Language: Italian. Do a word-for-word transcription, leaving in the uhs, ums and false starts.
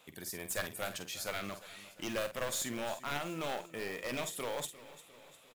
I presidenziali in Francia ci saranno il prossimo anno. Eh, è nostro ospite